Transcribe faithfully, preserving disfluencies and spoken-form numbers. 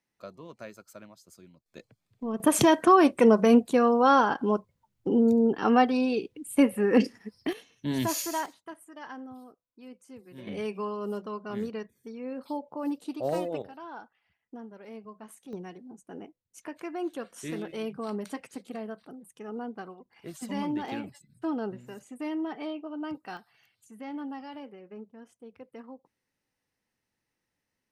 かどう対策されました？そういうのって。私は トーイック の勉強はもう、うん、あまりせずひたすらひたすらあの YouTube で英語の動画を見るっていう方向に切り替えてから、うん、なんだろう、英語が好きになりましたね。資格勉強としての英語はめちゃくちゃ嫌いだったんですけど、えー、なんだろう、自然な英語、そうなんですよ、うん、自然な英語をなんか自然な流れで勉強していくって方向